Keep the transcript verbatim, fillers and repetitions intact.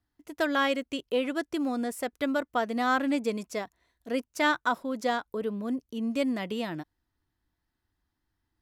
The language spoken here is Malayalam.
ആയിരത്തിതൊള്ളായിരത്തിഎഴുപത്തിമൂന്ന് സെപ്റ്റംബർ പതിനാറിന് ജനിച്ച റിച്ച അഹൂജ ഒരു മുൻ ഇന്ത്യൻ നടിയാണ്.